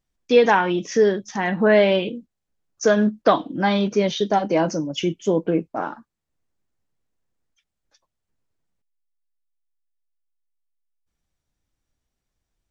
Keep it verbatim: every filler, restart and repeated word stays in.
跌倒一次才会真懂那一件事到底要怎么去做，对吧？